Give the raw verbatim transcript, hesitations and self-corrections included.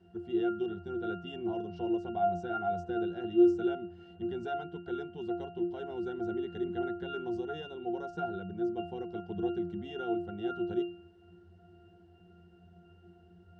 في اياب دور اثنين وثلاثين النهارده ان شاء الله سبعة مساء على استاد الاهلي والسلام. يمكن زي ما انتم اتكلمتوا وذكرتوا القائمه وزي ما زميلي كريم كمان اتكلم نظريا المباراه سهله بالنسبه لفارق القدرات الكبيره والفنيات وتاريخ